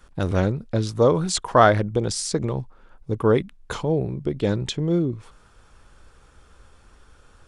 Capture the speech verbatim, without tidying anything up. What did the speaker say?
And then, as though his cry had been a signal, the great cone began to move.